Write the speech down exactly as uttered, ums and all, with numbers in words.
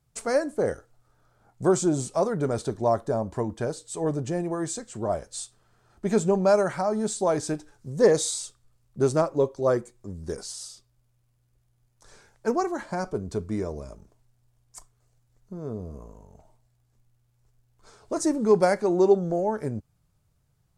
fanfare versus other domestic lockdown protests or the January sixth riots. Because no matter how you slice it, this does not look like this. And whatever happened to B L M? Oh. Let's even go back a little more in